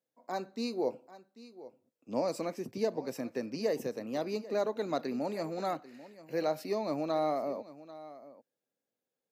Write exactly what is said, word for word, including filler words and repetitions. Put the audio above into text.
antiguo. No, eso no existía porque se entendía y se tenía bien claro que el matrimonio es una relación, es una